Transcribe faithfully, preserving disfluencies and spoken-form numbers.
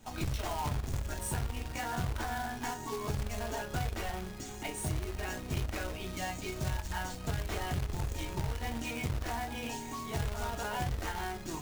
Okay, chong. Bansang ikaw ang abot nga nalabayan, ay sigat ikaw iya ginaabayan. Kung imo lang gitani yang mabatan,